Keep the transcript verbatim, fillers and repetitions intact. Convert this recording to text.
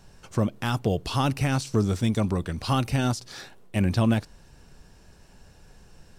from Apple Podcasts for the Think Unbroken podcast. And until next